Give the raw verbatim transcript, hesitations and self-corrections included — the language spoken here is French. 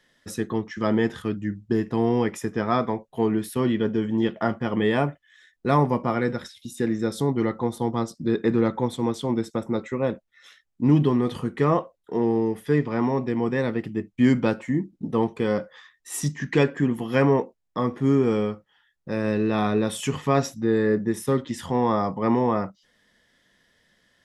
C'est quand tu vas mettre du béton, et cetera. Donc, quand le sol il va devenir imperméable. Là, on va parler d'artificialisation de la consommation de- et de la consommation d'espaces naturels. Nous, dans notre cas, on fait vraiment des modèles avec des pieux battus. Donc, euh, si tu calcules vraiment un peu euh, euh, la, la surface des, des sols qui seront à vraiment